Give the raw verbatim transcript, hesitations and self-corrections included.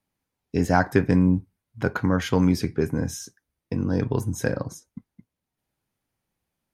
is active in the commercial music business, in labels and sales.